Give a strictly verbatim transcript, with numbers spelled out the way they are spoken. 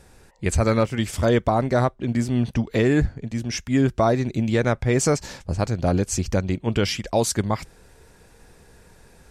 Jetzt hat er natürlich freie Bahn gehabt in diesem Duell, in diesem Spiel bei den Indiana Pacers. Was hat denn da letztlich dann den Unterschied ausgemacht?